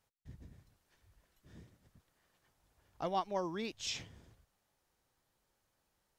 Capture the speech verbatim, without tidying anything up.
I want more reach.